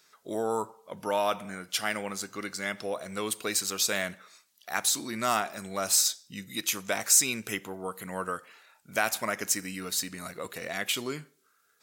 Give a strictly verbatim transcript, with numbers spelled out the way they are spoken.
or abroad. I mean, the China one is a good example, and those places are saying, absolutely not unless you get your vaccine paperwork in order. That's when I could see the U F C being like, okay, actually,